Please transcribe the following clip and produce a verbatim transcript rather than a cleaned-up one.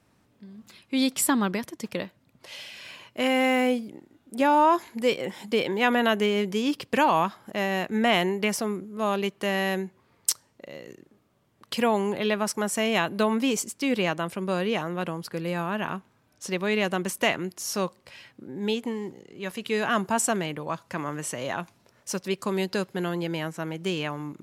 Mm. Hur gick samarbetet tycker du? Eh, ja, det, det, jag menar det, det gick bra. Eh, men det som var lite eh, krång, eller vad ska man säga, de visste ju redan från början vad de skulle göra. Så det var ju redan bestämt. Så min, jag fick ju anpassa mig då, kan man väl säga. Så att vi kom ju inte upp med någon gemensam idé om